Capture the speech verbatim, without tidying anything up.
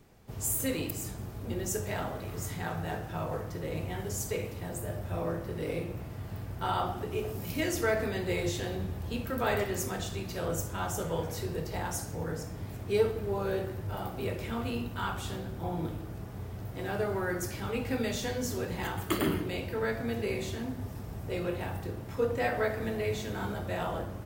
Cities, municipalities have that power today, and the state has that power today. Um, his recommendation, he provided as much detail as possible to the task force. It would uh, be a county option only. In other words, county commissions would have to make a recommendation. They would have to put that recommendation on the ballot.